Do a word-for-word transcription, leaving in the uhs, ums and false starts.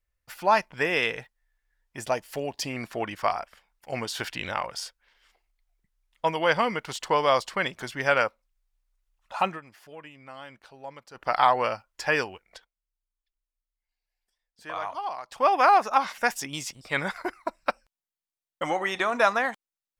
flight there is like fourteen forty-five, almost fifteen hours. On the way home, it was twelve hours twenty because we had a one hundred forty-nine kilometer per hour tailwind. So you're wow. like, oh, twelve hours? Ah, oh, that's easy, you know? And what were you doing down there?